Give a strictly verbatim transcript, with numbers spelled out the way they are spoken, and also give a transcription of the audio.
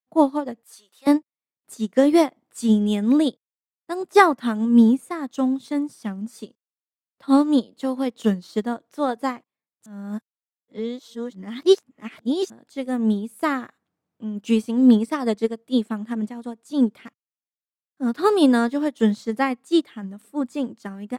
过后的几天、几个月、几年里，当教堂弥撒钟声响起， Tommy 就会准时的坐在呃这个弥撒嗯举行弥撒的这个地方，他们叫做祭坛。呃 Tommy 呢就会准时在祭坛的附近找一个